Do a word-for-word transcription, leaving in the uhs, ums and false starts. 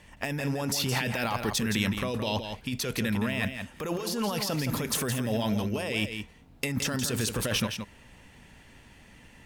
And then once he had that opportunity in pro ball, he took it and ran. But it wasn't like something clicked for him along the way in terms of his professional